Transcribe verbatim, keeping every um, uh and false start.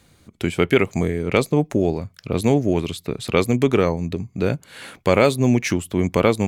То есть, во-первых, мы разного пола, разного возраста, с разным бэкграундом, да, по-разному чувствуем, по-разному